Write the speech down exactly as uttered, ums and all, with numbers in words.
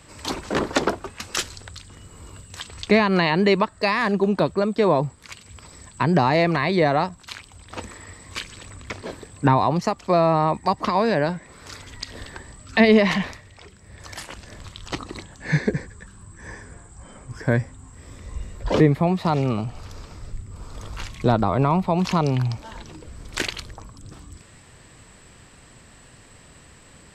Cái anh này ảnh đi bắt cá anh cũng cực lắm chứ bộ. Ảnh đợi em nãy giờ đó. Đầu ổng sắp uh, bốc khói rồi đó. Ây da. Ok. Team phóng xanh là đội nón phóng xanh.